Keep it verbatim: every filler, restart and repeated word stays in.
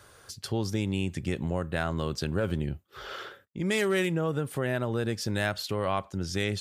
the tools they need to get more downloads and revenue. You may already know them for analytics and app store optimization.